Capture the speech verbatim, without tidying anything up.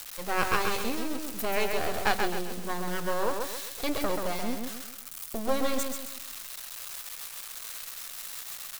that I am very good at being vulnerable and open when I